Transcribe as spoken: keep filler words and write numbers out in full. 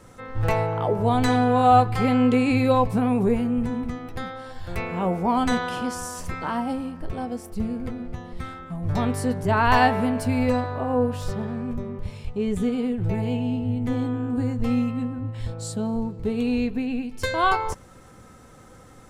I wanna walk in the open wind. I wanna kiss like lovers do. I want to dive into your ocean. Is it raining with you? So baby, talk to